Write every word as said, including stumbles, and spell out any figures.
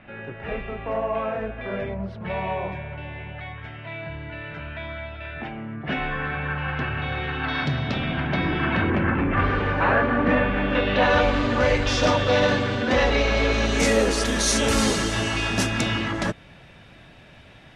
The paper boy brings more. And if the dam breaks open many years too soon,